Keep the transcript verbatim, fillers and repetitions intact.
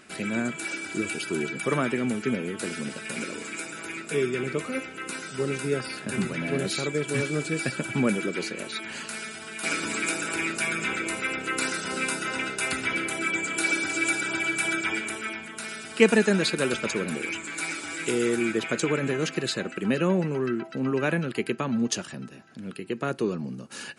los estudios de informática, multimedia y telecomunicación de la U E. Eh, ¿Ya me toca? Buenos días, buenas, buenas tardes, buenas noches. Buenos lo que seas. ¿Qué pretende ser el despacho cuarenta y dos? El despacho cuarenta y dos quiere ser, primero, un, un lugar en el que quepa mucha gente, en el que quepa todo el mundo.